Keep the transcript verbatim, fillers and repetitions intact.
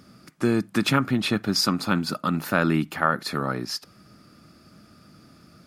The the championship is sometimes unfairly characterised.